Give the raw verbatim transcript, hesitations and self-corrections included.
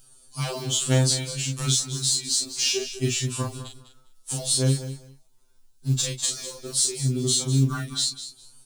I almost fancy I should personally see some shit issue from it. Full say, and take to the embassy and do some brightness.